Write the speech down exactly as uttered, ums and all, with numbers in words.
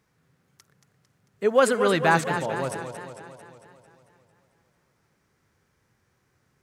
It wasn't really basketball, was it?